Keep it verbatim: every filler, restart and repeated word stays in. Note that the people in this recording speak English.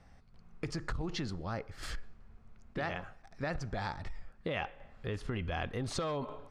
It's a coach's wife. That yeah. That's bad. Yeah, it's pretty bad. And so